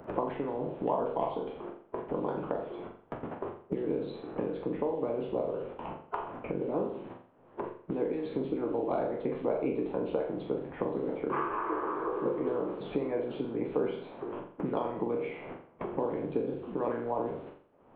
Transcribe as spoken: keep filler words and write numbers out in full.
functional water faucet from Minecraft. Here it is, and it's controlled by this lever. Turn it on. And there is considerable lag. It takes about eight to ten seconds for the control to go through. But you know, seeing as this is the first non-glitch oriented running water